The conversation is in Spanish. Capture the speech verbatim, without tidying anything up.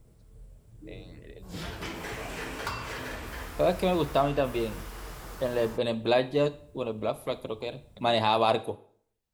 Eh, ¿Sabes qué me gustaba a mí también? En el, en el Blackjack, o en el Black Flag creo que era, manejaba barco.